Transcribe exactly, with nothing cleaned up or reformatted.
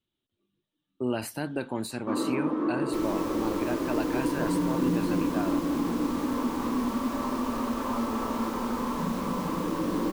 L'estat de conservació és bo, malgrat que la casa es trobi deshabitada.